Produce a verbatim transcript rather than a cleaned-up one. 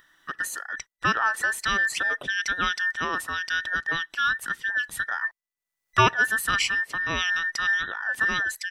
It said, good access to instrument reading I D P was added on nineteenth a few weeks ago. That was a session for me and Danny Live and I was